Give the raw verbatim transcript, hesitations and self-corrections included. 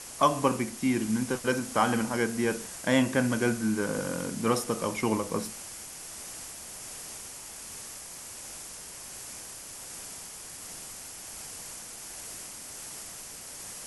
اكبر بكتير، ان انت لازم تتعلم الحاجات ديت ايا كان مجال دل- دراستك او شغلك اصلا.